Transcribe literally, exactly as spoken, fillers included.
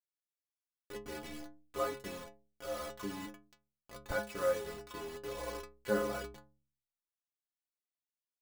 liking uh, food, pasteurizing food, or sterilizing